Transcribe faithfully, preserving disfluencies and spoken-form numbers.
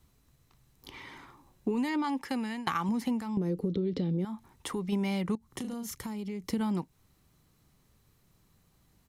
오늘만큼은 아무 생각 말고 놀자며 조빔의 룩 투 더 스카이를 틀어놓고